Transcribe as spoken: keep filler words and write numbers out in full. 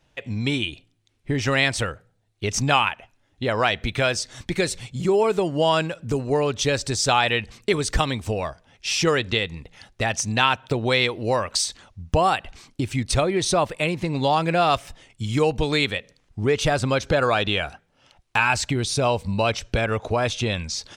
Me. Here's your answer. It's not. Yeah, right. Because because you're the one the world just decided it was coming for. Sure it didn't. That's not the way it works. But if you tell yourself anything long enough, you'll believe it. Rich has a much better idea. Ask yourself much better questions.